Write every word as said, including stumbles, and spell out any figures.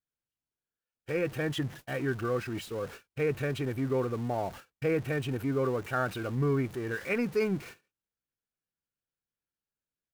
Pay attention at your grocery store. Pay attention if you go to the mall. Pay attention if you go to a concert, a movie theater, anything.